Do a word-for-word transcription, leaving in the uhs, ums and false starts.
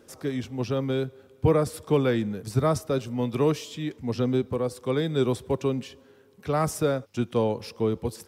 iż możemy po raz kolejny wzrastać w mądrości, możemy po raz kolejny rozpocząć klasę, czy to szkoły podstawowej,